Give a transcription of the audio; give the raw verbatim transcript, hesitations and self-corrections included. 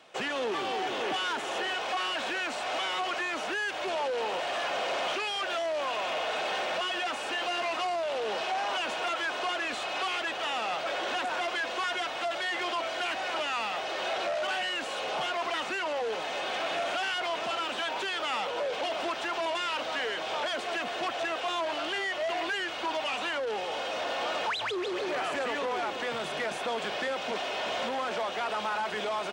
Passe magistral de Zico Júnior. Vai assinar o gol nesta vitória histórica, nesta vitória a caminho do Tetra. Três para o Brasil, zero para a Argentina. O futebol arte, este futebol lindo, lindo do Brasil. O terceiro gol é apenas questão de tempo, numa jogada maravilhosa.